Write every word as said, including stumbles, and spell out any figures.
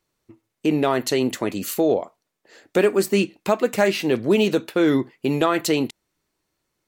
in nineteen twenty-four. But it was the publication of Winnie the Pooh in nineteen